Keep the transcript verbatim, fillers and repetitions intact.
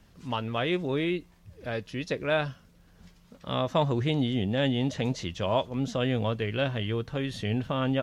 民委會誒主席咧，阿方浩軒議員咧已經請辭咗，咁所以我哋咧係要推選翻一